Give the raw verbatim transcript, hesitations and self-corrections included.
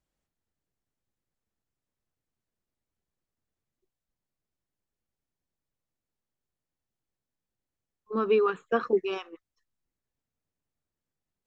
هما بيوسخوا جامد.